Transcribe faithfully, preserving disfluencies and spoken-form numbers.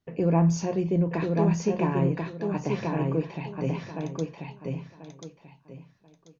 yw'r amser iddyn nhw gadw at ei gair, a dechrau gweithredu.